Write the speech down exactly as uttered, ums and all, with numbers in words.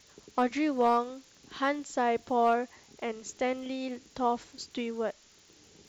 Audrey Wong Han Sai Por and Stanley Toft Stewart